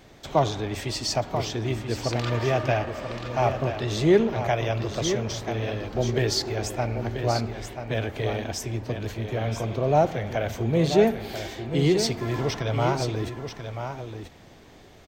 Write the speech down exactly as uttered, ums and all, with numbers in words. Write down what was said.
Les coses d'edificis s'ha procedit de forma immediata a protegir, encara hi ha dotacions de bombers que ja estan actuant perquè estigui tot definitivament controlat, encara fumege, i sí que dir-vos que demà